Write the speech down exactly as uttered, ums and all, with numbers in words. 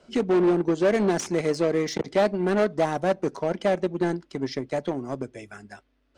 که بنیانگذار نسل هزاره شرکت مرا دعوت به کار کرده بودند که به شرکت اونها بپیوندم.